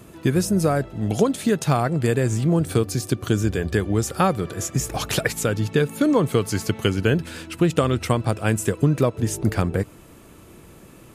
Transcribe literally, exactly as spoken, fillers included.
Wir wissen seit rund vier Tagen, wer der siebenundvierzigste Präsident der U S A wird. Es ist auch gleichzeitig der fünfundvierzigste Präsident. Sprich, Donald Trump hat eins der unglaublichsten Comebacks